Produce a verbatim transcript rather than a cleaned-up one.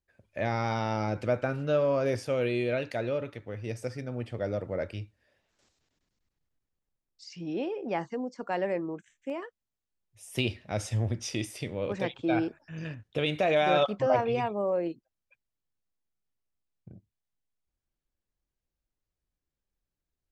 Ah, tratando de sobrevivir al calor, que pues ya está haciendo mucho calor por aquí. Sí, ya hace mucho calor en Murcia. Sí, hace muchísimo. Pues treinta, aquí, treinta yo grados aquí por todavía aquí. voy,